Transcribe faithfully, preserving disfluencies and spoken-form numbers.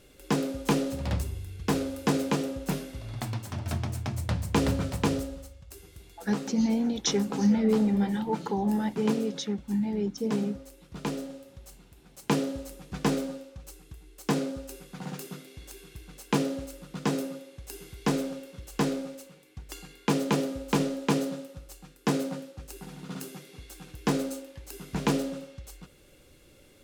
Ati “Nari nicaye ku ntebe y'inyuma naho Kawuma yari yicaye ku ntebe yegereye